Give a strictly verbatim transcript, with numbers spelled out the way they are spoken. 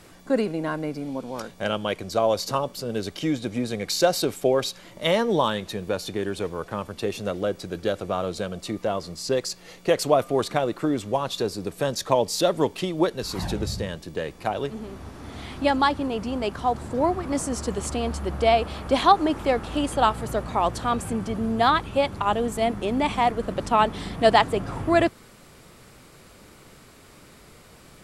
Good evening, I'm Nadine Woodward. And I'm Mike Gonzalez. Thompson is accused of using excessive force and lying to investigators over a confrontation that led to the death of Otto Zem in two thousand six. K X L Y four's Kylie Cruz watched as the defense called several key witnesses to the stand today. Kylie? Mm-hmm. Yeah, Mike and Nadine, they called four witnesses to the stand today to help make their case that Officer Carl Thompson did not hit Otto Zem in the head with a baton. Now, that's a critical